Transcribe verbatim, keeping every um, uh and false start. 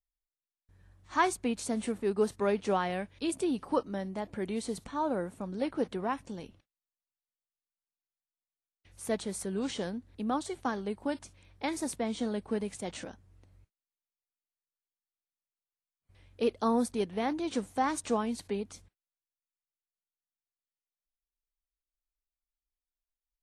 High-speed centrifugal spray dryer is the equipment that produces powder from liquid directly, such as solution, emulsified liquid, and suspension liquid, et cetera. It owns the advantage of fast drying speed,